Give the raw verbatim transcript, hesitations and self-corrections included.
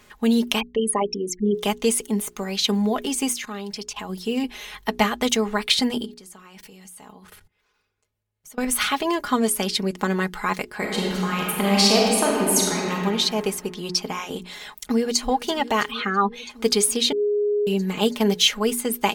When you get these ideas, when you get this inspiration, what is this trying to tell you about the direction that you desire for yourself? So I was having a conversation with one of my private coaching clients, and I shared this on Instagram, and I want to share this with you today. We were talking about how the decision you make and the choices that